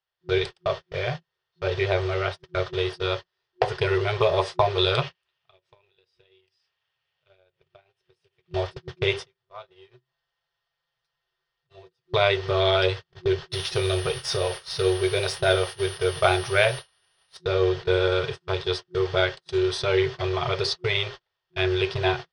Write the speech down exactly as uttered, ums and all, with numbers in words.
very top here. So I do have my raster calculator. If you can remember our formula, our formula says uh, the band specific multiplicative value multiplied by the digital number itself. So we're going to start off with the band red. So the if I just go back to, sorry, on my other screen, I'm looking at